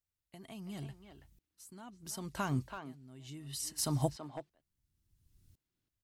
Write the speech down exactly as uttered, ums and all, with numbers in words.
En ängel, snabb som tanken och ljus som hopp.